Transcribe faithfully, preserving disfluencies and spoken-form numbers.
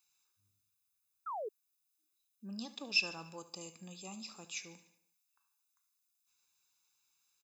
мне тоже работает но я не хочу